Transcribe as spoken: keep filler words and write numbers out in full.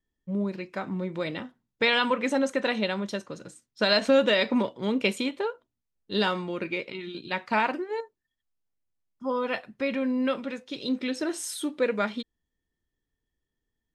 muy rica, muy buena. Pero la hamburguesa no es que trajera muchas cosas. O sea, la solo traía como un quesito, la hamburguesa, la carne, por, pero no, pero es que incluso era súper bajita.